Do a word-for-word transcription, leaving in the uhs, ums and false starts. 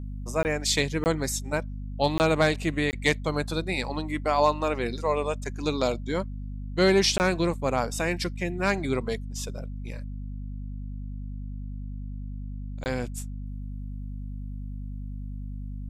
Yani şehri bölmesinler. Onlara belki bir getto metodu değil ya, onun gibi alanlar verilir. Orada da takılırlar diyor. Böyle üç tane grup var abi. Sen en çok kendini hangi gruba yakın hissederdin yani? Evet.